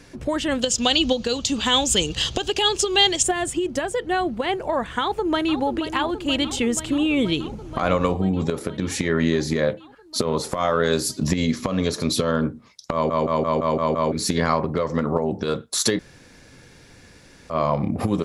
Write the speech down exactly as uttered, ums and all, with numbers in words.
A portion of this money will go to housing, but the councilman says he doesn't know when or how the money will be allocated to his community. I don't know who the fiduciary is yet. So as far as the funding is concerned, uh, uh, uh, uh, uh, we see how the government rolled the state, um, who the